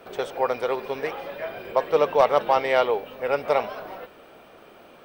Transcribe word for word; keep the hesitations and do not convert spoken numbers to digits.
చేసుకోవడం జరుగుతుంది. భక్తులకు అన్నపానీయాలు నిరంతరం